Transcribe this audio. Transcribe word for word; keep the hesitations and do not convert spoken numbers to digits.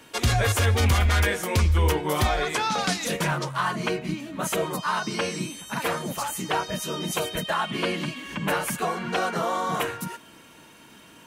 Essere umana ne sono tu guai. Cercano alibi, ma sono abili a camuffarsi da persone insospettabili. Nascondono